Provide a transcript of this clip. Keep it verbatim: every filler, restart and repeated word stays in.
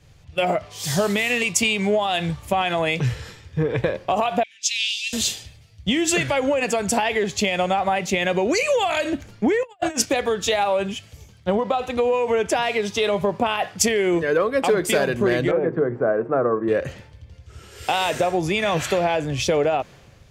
The Hermanity team won, finally. A hot pepper challenge. Usually if I win, it's on Tiger's channel, not my channel, but we won! We won this pepper challenge. And we're about to go over to Tiger's channel for part two. Yeah, don't get too I'm excited, man. Good. Don't get too excited. It's not over yet. Ah, Double Zeno still hasn't showed up.